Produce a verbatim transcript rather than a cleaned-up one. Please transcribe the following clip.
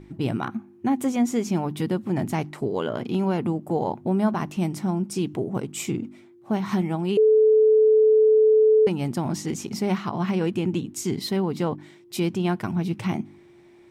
变嘛。那这件事情我绝对不能再拖了，因为如果我没有把填充剂补回去，会很容易更严重的事情。所以好，我还有一点理智，所以我就决定要赶快去看